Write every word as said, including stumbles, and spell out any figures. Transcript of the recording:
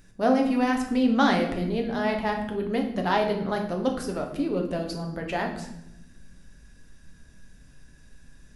Well, if you ask me my opinion, I'd have to admit that I didn't like the looks of a few of those lumberjacks.